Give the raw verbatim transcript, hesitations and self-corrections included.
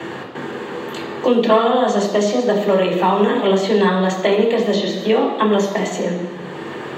Controla les espècies de flora i fauna relacionant les tècniques de gestió amb l'espècie.